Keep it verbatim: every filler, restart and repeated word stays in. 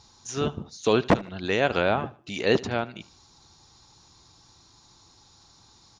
Diese sollten Lehrer die Eltern